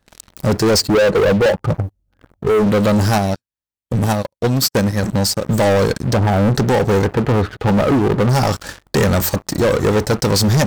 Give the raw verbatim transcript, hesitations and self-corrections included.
Och det ska göra det jag bra på. Och under den här, de här omständigheterna så var det här inte bra på. Jag vet inte hur jag ska ta mig ur den här delen för att jag, jag vet inte vad som händer.